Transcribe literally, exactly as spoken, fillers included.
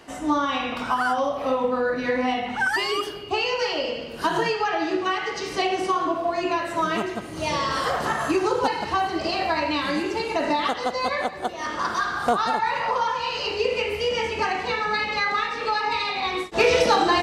Slime all over your head. Hey, Haley, I'll tell you what, are you glad that you sang the song before you got slimed? Yeah. You look like Cousin Ant right now. Are you taking a bath in there? Yeah. All right, well, hey, if you can see this, you got a camera right there. Why don't you go ahead and get yourself nice.